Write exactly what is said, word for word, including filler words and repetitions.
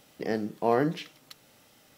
and orange.